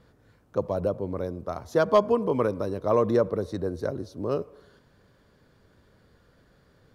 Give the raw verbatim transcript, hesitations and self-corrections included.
kepada pemerintah. Siapapun pemerintahnya, kalau dia presidensialisme,